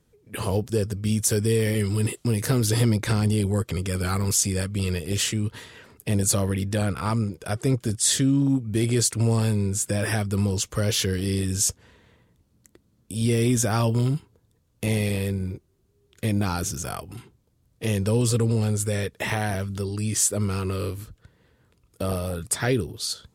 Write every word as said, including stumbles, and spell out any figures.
hope that the beats are there. And when when it comes to him and Kanye working together, I don't see that being an issue. And it's already done. I'm. I think the two biggest ones that have the most pressure is Ye's album and and Nas's album, and those are the ones that have the least amount of uh, titles.